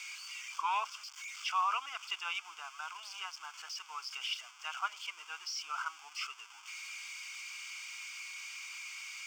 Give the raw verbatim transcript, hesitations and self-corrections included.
گفت چهارم ابتدایی بودم و روزی از مدرسه بازگشتم در حالی که مداد سیاهم گم شده بود.